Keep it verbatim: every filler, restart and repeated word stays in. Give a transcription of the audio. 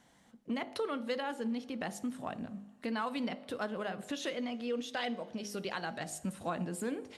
Neptun und Widder sind nicht die besten Freunde. Genau wie Neptun oder Fische, Energie und Steinbock nicht so die allerbesten Freunde sind.